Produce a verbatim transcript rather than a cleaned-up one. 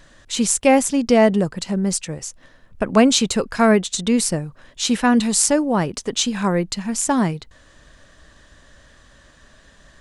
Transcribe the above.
She scarcely dared look at her mistress, but when she took courage to do so, she found her so white that she hurried to her side.